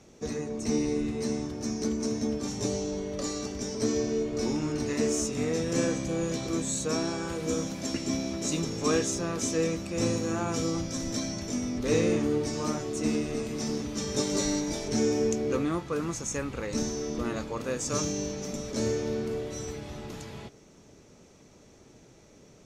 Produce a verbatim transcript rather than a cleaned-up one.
Un desierto he cruzado, sin fuerzas he quedado, vengo a ti. Lo mismo podemos hacer en re con el acorde de sol.